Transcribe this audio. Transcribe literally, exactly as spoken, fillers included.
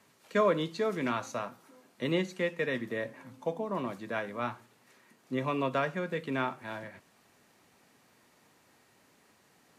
今日日曜日の朝、エヌエイチケー テレビで心の時代は日本の代表的な